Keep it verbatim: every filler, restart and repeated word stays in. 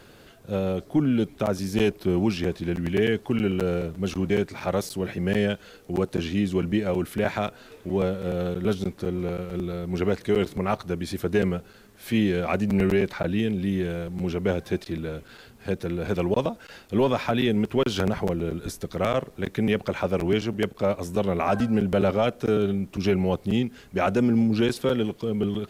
كل التعزيزات وجهت إلى الولاية، كل المجهودات الحرس والحماية والتجهيز والبيئة والفلاحة ولجنة مجابهة الكوارث منعقدة بصفة دائمة في عديد من الولايات حاليا لمجابهة هذا الوضع. الوضع حاليا متوجه نحو الاستقرار، لكن يبقى الحذر واجب. يبقى أصدرنا العديد من البلاغات تجاه المواطنين بعدم المجازفة